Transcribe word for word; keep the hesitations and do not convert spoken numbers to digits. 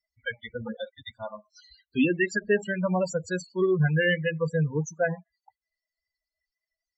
Practical में करके दिखा रहा हूँ। तो ये देख सकते हैं फ्रेंड, हमारा successful hundred and ten percent हो चुका है।